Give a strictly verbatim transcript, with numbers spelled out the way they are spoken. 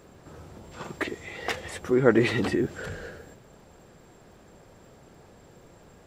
Okay, it's pretty hard to get into.